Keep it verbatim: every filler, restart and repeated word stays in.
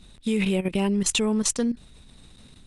You here again, Mister Ormiston?